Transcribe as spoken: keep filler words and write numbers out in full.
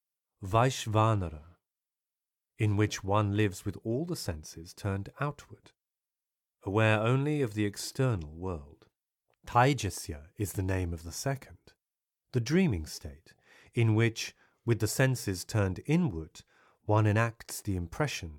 Vaishvanara, in which one lives with all the senses turned outward, aware only of the external world. Taijasya is the name of the second, the dreaming state, in which, with the senses turned inward, one enacts the impression